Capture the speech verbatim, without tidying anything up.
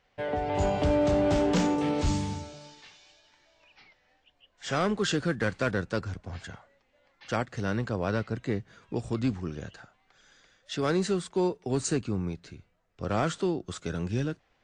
शाम को शेखर डरता डरता घर पहुंचा। चाट खिलाने का वादा करके वो खुद ही भूल गया था। शिवानी से उसको ओज से की उम्मीद थी, पर आज तो उसके रंग ही अलग।